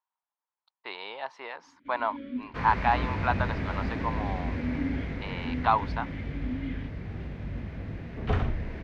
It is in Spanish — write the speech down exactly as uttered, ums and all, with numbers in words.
Sí, así es. Bueno, mm, acá hay un plato que se conoce como, eh, causa.